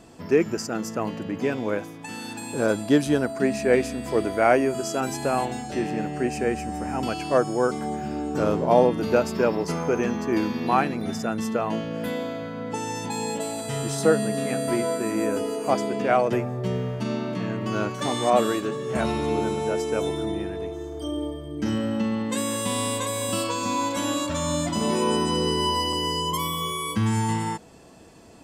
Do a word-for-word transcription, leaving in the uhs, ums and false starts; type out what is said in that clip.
dig the sunstone to begin with. Uh, gives you an appreciation for the value of the sunstone, gives you an appreciation for how much hard work uh, all of the Dust Devils put into mining the sunstone. You certainly can't beat the uh, hospitality and the camaraderie that happens within the Dust Devil community.